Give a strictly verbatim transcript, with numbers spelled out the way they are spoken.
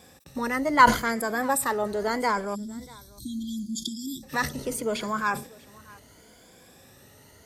مانند لبخند زدن و سلام دادن در راه وقتی کسی با شما حرف